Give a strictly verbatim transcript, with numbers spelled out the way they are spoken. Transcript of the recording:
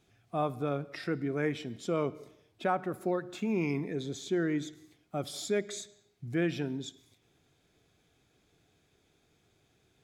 of the tribulation. So chapter fourteen is a series of six visions